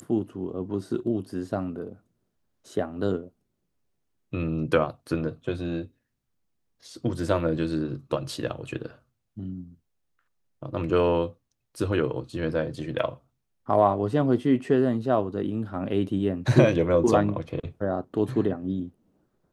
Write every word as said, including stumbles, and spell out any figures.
富足，而不是物质上的享乐。嗯，对啊，真的就是物质上的就是短期啊，我觉得。嗯，好，那我们就之后有机会再继续聊。好啊，我先回去确认一下我的银行 A T M 是有没有中？OK。对啊，多出两亿。